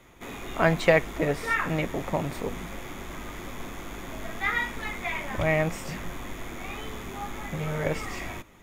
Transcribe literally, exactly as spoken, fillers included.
uncheck this nipple console. Advanced, nearest.